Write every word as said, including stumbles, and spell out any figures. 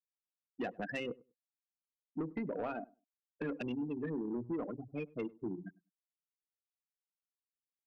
อยากจะให้ลูฟี่บอกว่าเอออันนี้นิดนึงก็คือลูฟี่บอกว่าอยากให้ใครถือนะ